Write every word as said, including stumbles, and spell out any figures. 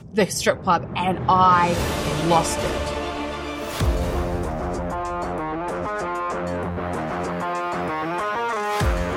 the strip club, and I lost it.